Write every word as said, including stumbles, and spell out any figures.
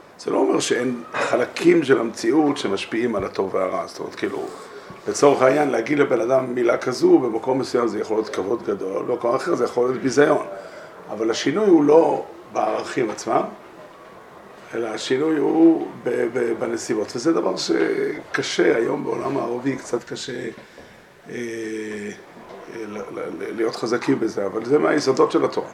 זה לא אומר שאין חלקים של המציאות שמשפיעים על הטוב והרע. זאת אומרת, כאילו, לצורך העניין, להגיד לבן אדם מילה כזו, במקום מסוים זה יכול להיות כבוד גדול, במקום אחר זה יכול להיות ביזיון. אבל השינוי הוא לא בערכים עצמם, אלא השינוי הוא בנסיבות. וזה דבר שקשה היום בעולם הערבי, קצת קשה להיות חזקים בזה, אבל זה מהיסודות של התורה.